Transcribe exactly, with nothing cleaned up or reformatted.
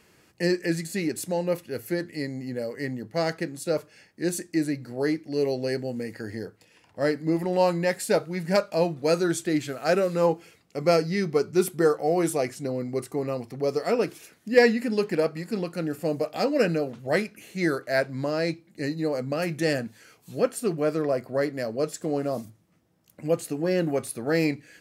As you can see, it's small enough to fit in, you know, in your pocket and stuff. This is a great little label maker here. All right, moving along. Next up, we've got a weather station. I don't know about you, but this bear always likes knowing what's going on with the weather. I like, yeah, you can look it up. You can look on your phone, but I want to know right here at my, you know, at my den, what's the weather like right now? What's going on? What's the wind? What's the rain?